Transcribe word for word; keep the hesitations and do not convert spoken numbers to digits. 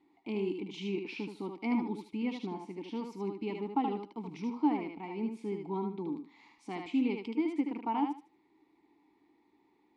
эй джи шестьсот эм успешно совершил свой первый полет в Чжухае, провинции Гуандун, сообщили в китайской корпорации.